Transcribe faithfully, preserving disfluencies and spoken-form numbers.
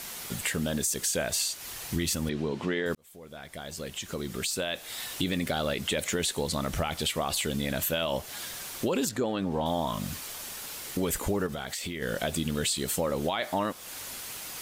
with tremendous success. Recently, Will Grier. Before that, guys like Jacoby Brissett. Even a guy like Jeff Driscoll is on a practice roster in the N F L. What is going wrong with quarterbacks here at the University of Florida? Why aren't